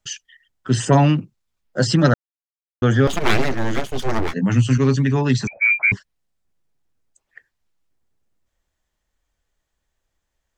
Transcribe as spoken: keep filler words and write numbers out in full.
que são acima da os jogadores são bons, os jogadores são jogadores, mas não são jogadores individualistas.